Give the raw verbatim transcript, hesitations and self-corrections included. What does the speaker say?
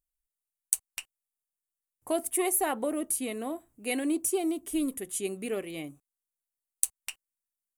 Koth chwe saa aboro otieno, geno nitie ni kiny to chieng' biro rieny